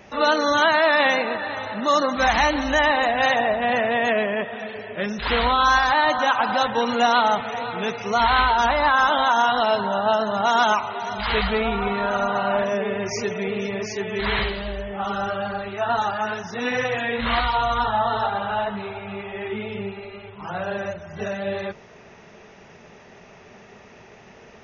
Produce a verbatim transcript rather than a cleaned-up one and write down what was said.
والله مر بعنا انت وادع قبل لا نطلع يا سبية سبية سبية يا زماني عذب